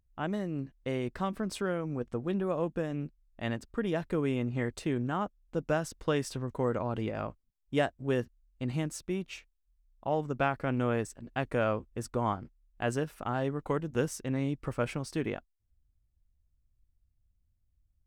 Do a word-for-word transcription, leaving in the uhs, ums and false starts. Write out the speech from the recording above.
I'm in a conference room with the window open, and it's pretty echoey in here too. Not the best place to record audio. Yet with enhanced speech, all of the background noise and echo is gone, as if I recorded this in a professional studio.